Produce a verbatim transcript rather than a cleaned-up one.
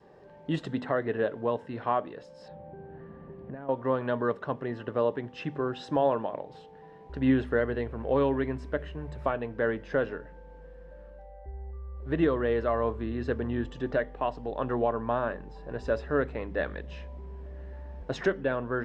used to be targeted at wealthy hobbyists. Now a growing number of companies are developing cheaper, smaller models to be used for everything from oil rig inspection to finding buried treasure. VideoRay's R O Vs have been used to detect possible underwater mines and assess hurricane damage. A stripped-down version